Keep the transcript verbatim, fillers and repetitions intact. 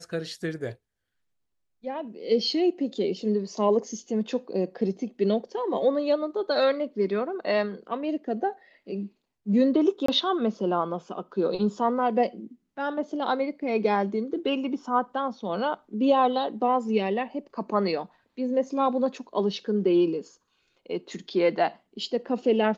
karıştırdı. Ya e, şey peki şimdi bir sağlık sistemi çok e, kritik bir nokta ama onun yanında da örnek veriyorum. E, Amerika'da e, gündelik yaşam mesela nasıl akıyor? İnsanlar ben, ben mesela Amerika'ya geldiğimde belli bir saatten sonra bir yerler bazı yerler hep kapanıyor. Biz mesela buna çok alışkın değiliz e, Türkiye'de. İşte kafeler